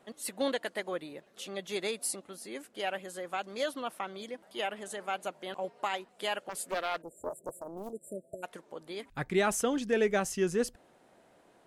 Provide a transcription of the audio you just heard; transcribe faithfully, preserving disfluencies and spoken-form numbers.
Segunda categoria, tinha direitos, inclusive, que era reservado, mesmo na família, que eram reservados apenas ao pai, que era considerado o chefe da família, tinha quatro poder. A criação de delegacias específicas